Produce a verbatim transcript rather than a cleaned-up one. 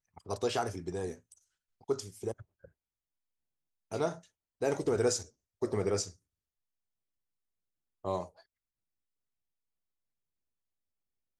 ما حضرتهاش يعني في البدايه. كنت في البدايه. انا لا، انا كنت مدرسه، كنت مدرسه. اه.